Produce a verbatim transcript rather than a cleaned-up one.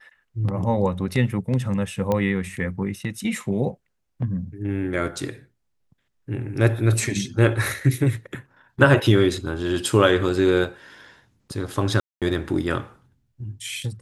然后我读建筑工程的时候也有学过一些基础。嗯，嗯，了解。嗯，那那确实，那那还挺有意思的，就是出来以后，这个这个方向有点不一样。嗯。是的。